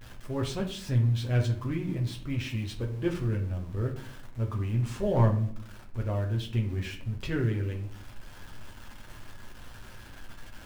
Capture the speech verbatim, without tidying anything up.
For such things as agree in species but differ in number, agree in form, but are distinguished materially.